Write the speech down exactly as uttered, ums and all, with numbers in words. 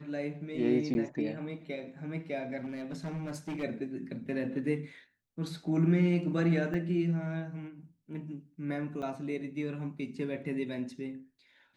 Life में यही ये था चीज थी। कि हमें क्या हमें क्या करना है, बस हम मस्ती करते करते रहते थे। और स्कूल में एक बार याद है कि हाँ हम मैम क्लास ले रही थी और हम पीछे बैठे थे बेंच पे।